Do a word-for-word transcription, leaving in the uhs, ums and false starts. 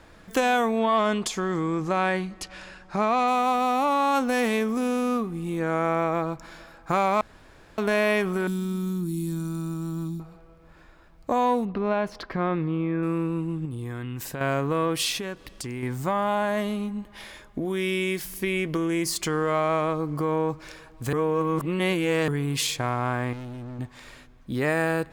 their one true light. Hallelujah, hallelujah. O blessed communion, fellowship divine, we feebly struggle, the ordinary shine, yet